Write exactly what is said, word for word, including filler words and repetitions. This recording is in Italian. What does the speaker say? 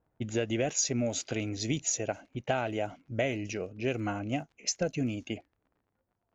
Realizza diverse mostre in Svizzera, Italia, Belgio, Germania e Stati Uniti.